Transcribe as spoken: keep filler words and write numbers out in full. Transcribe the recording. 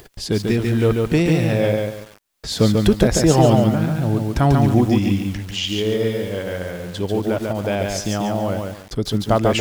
se développaient euh, somme toute assez rondement, autant au niveau des budgets, euh, du rôle de la Fondation. Euh, toi, tu me parles de la